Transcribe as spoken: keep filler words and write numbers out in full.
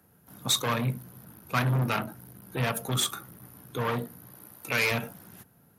Osgoi, Blaenhonddan, Gaeafgwsg, Doe, Dreer.